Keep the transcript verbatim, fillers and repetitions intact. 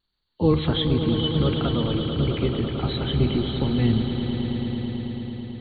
All facilities not otherwise allocated are facilities for men.